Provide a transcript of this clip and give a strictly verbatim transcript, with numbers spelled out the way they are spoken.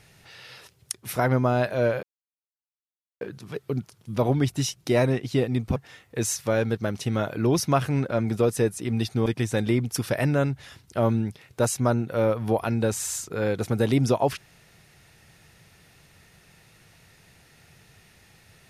Fragen wir mal, äh, und warum ich dich gerne hier in den Podcast ist, weil mit meinem Thema Losmachen ähm, soll es ja jetzt eben nicht nur wirklich sein Leben zu verändern, ähm, dass man äh, woanders, äh, dass man sein Leben so auf